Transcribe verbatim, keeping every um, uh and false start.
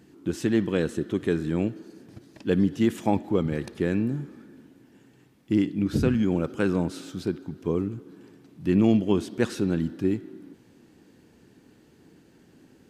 de célébrer à cette occasion l'amitié franco-américaine et nous saluons la présence sous cette coupole des nombreuses personnalités